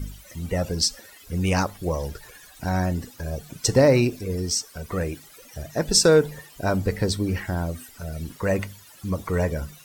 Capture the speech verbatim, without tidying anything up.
endeavors in the app world. And uh, today is a great uh, episode um, because we have um, Greg McGregor